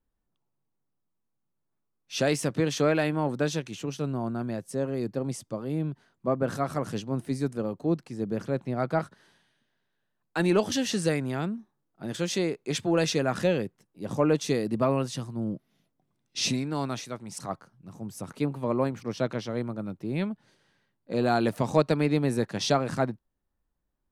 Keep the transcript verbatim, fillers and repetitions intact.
שי ספיר שואל, האם העובדה שהקישור שלנו העונה מייצר יותר מספרים, בא בהכרח על חשבון פיזיות ורקוד, כי זה בהחלט נראה כך. אני לא חושב שזה העניין, אני חושב שיש פה אולי שאלה אחרת. יכול להיות שדיברנו על זה שאנחנו שינינו עונה שיטת משחק. אנחנו משחקים כבר לא עם שלושה קשרים הגנתיים, אלא לפחות תמיד עם איזה קשר אחד